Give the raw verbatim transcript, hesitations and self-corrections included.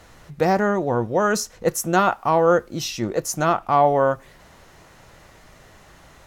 better or worse, it's not our issue. It's not our